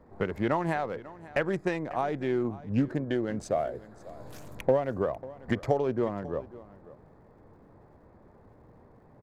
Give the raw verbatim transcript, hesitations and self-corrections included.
But if you don't have it, everything I do, you can do inside or on a grill. You can totally do it on a grill.